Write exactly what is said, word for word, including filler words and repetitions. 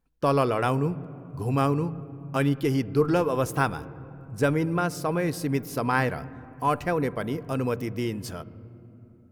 तल लडाउनु, घुमाउनु अनि केही दुर्लभ अवस्थामा जमिनमा समय सीमित समाएर अँठ्याउने पनि अनुमति दिइन्छ।